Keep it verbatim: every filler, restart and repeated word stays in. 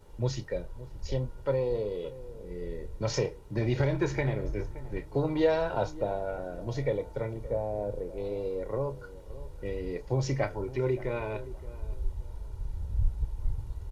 música, siempre, eh, no sé, de diferentes géneros, desde cumbia hasta música electrónica, reggae, rock, eh, música folclórica.